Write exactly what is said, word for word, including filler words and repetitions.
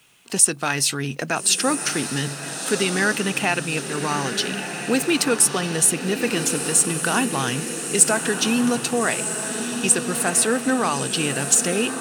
This advisory about stroke treatment for the American Academy of Neurology. With me to explain the significance of this new guideline is Doctor Gene Latore. He's a professor of neurology at Upstate